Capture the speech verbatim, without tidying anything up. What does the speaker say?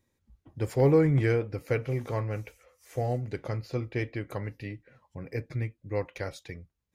The following year the federal government formed the Consultative Committee on Ethnic Broadcasting.